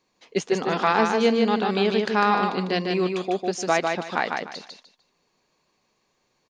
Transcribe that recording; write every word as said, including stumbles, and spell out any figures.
ist in Eurasien, Nordamerika und in der Neotropis weit verbreitet.